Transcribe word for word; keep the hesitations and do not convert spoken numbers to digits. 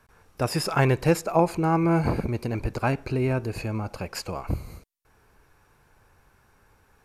Das ist eine Testaufnahme mit dem M P drei Player der Firma Traxtor.